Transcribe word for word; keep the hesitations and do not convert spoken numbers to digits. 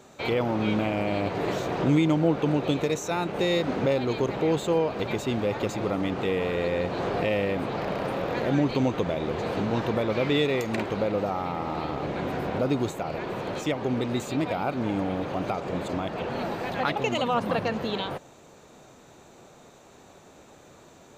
Che è un, eh, un vino molto molto interessante, bello, corposo e che si invecchia sicuramente è, è molto molto bello, molto bello da bere, molto bello da, da degustare, sia con bellissime carni o quant'altro, insomma, ecco. Anche, anche della vostra cantina.